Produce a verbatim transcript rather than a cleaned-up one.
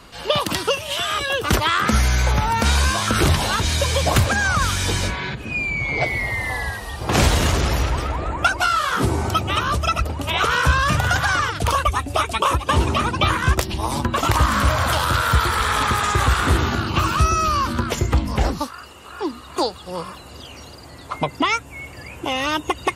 Bak bak.